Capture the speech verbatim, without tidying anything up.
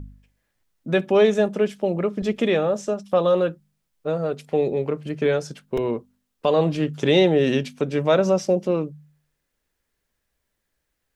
Depois entrou, tipo, um grupo de criança falando, aham, tipo, um, um grupo de criança, tipo, falando de crime e, tipo, de vários assuntos.